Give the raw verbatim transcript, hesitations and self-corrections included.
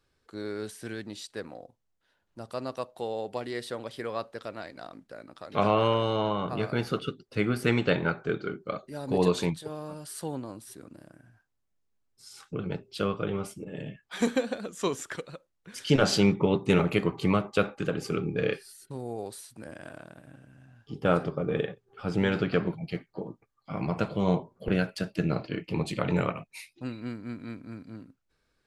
くするにしても、なかなかこうバリエーションが広がっていかないなみたいな感じで。ああ、逆にそう、はちょっと手癖みたいになってるというか、い。いや、めコーちゃくちド進行。ゃそうなんですよね。それめっちゃわかりますね。そうっすか。好きな進行っていうのが結構決まっちゃってたりするんで、そうっすね。ギターとかで始めるときは僕も結構、あ、またこの、これやっちゃってんなという気持ちがありながら、うんうんうんうんうんうん。